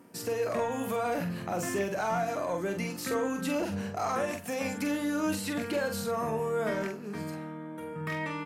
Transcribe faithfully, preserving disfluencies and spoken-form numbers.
Stay over, I said I already told you. I think that you should get some rest.